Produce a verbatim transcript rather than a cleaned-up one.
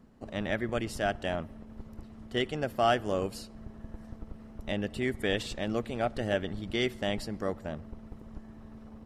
And everybody sat down. Taking the five loaves and the two fish, and looking up to heaven, he gave thanks and broke them.